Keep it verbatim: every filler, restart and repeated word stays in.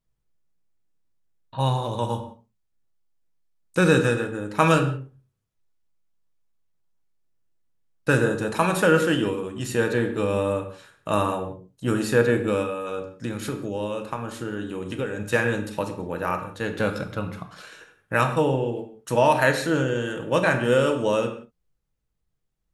哦哦，对对对对对，他们。对对对，他们确实是有一些这个呃，有一些这个领事国，他们是有一个人兼任好几个国家的，这这很正常。然后主要还是我感觉我